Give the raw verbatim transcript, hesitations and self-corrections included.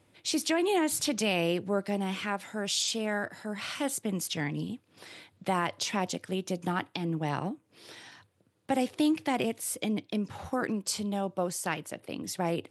She's joining us today. We're going to have her share her husband's journey that tragically did not end well. But I think that it's an important to know both sides of things, right?